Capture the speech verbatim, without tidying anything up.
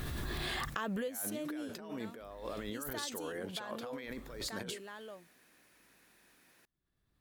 And you've got to tell me, Bill, I mean, you're a historian, so tell me any place in history